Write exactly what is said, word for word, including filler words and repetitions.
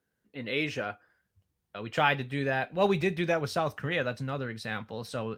in Asia. Uh, we tried to do that. Well, we did do that with South Korea. That's another example. So